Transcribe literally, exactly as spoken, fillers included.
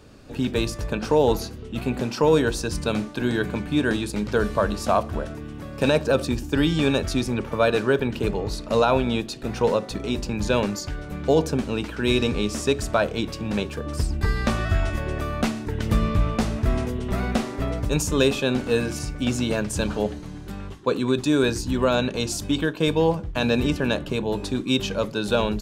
I P-based controls, you can control your system through your computer using third-party software. Connect up to three units using the provided ribbon cables, allowing you to control up to eighteen zones, ultimately creating a six by eighteen matrix. Installation is easy and simple. What you would do is you run a speaker cable and an Ethernet cable to each of the zones.